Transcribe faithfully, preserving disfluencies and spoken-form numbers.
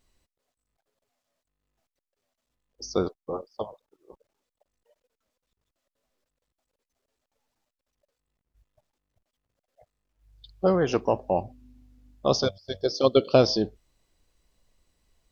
Ça, ça, ça va. Oui, oui, je comprends. Non, c'est c'est une question de principe.